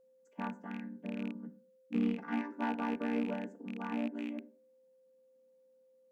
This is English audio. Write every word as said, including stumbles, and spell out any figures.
cast iron boom. The ironclad library was widely